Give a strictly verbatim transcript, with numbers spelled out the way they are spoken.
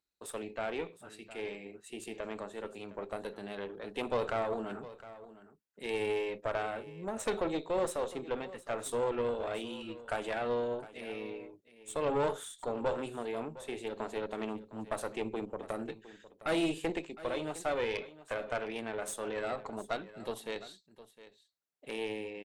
solitario, así que sí, sí, también considero que es importante tener el, el tiempo de cada uno, ¿no? Eh, para no hacer cualquier cosa o simplemente estar solo, ahí, callado, eh, solo vos, con vos mismo, digamos, sí, sí, lo considero también un, un pasatiempo importante. Hay gente que por ahí no sabe tratar bien a la soledad como tal, entonces... Eh,